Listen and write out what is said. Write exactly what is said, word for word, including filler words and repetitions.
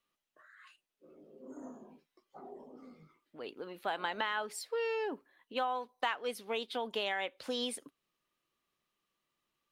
Wait, let me find my mouse. Woo! Y'all, that was Rachel Garrett. Please